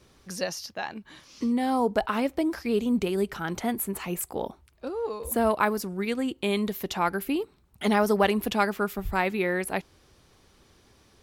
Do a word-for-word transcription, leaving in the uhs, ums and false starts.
exist then. No, but I have been creating daily content since high school. Ooh. So I was really into photography, and I was a wedding photographer for five years. I